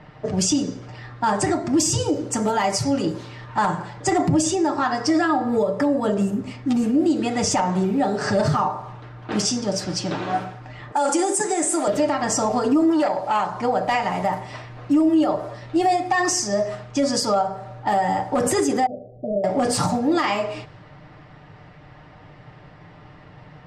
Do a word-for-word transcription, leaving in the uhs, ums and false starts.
不幸啊，这个不幸怎么来处理啊？这个不幸的话呢，就让我跟我邻邻里面的小邻人和好，不幸就出去了。呃，我觉得这个是我最大的收获，拥有啊，给我带来的拥有。因为当时就是说，呃，我自己的，呃，我从来。